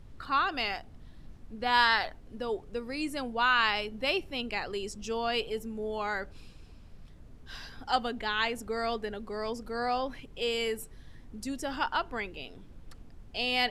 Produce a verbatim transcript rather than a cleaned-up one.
comment that the the reason why they think, at least, Joy is more of a guy's girl than a girl's girl is due to her upbringing. And